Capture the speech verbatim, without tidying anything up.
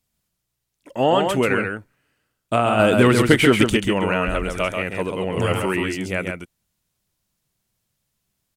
on, on Twitter, Twitter uh, uh, there, was there was a picture of the kid going around having his talking hand held up by one of the referees. And he had the